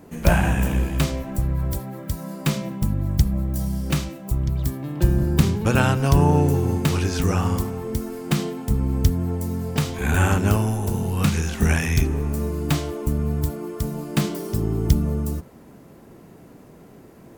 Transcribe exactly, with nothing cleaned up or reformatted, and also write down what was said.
bad. But I know what is wrong, and I know what is right.